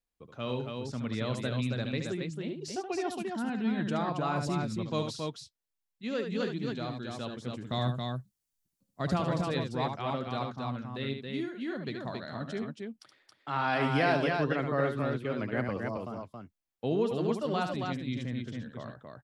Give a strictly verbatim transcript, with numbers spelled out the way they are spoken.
co, co somebody, somebody else, that means that basically, basically somebody else was kind of doing your job last season. But folks, folks, you like you like do the job for yourself because your car. car. Our top today is rock auto dot com, and Dave, you're you're a big car guy, aren't you? Uh, yeah, like yeah, we're gonna cars when I was young. My grandpa was a lot of fun. What was the, what's the last thing you changed in your car?